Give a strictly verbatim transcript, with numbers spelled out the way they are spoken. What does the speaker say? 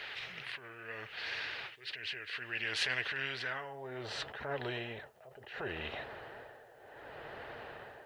For uh, listeners here at Free Radio Santa Cruz, Al is currently up a tree.